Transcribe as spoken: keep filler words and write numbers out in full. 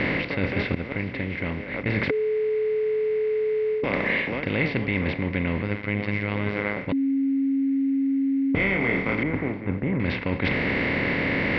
surface of the printing drum is exposed. The laser beam is moving over the printing drum. The beam is focused.